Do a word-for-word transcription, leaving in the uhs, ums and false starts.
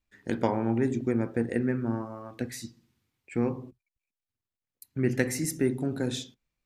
Elle parle en anglais, du coup, elle m'appelle elle-même un taxi. Tu vois? Mais le taxi se paye qu'en cash.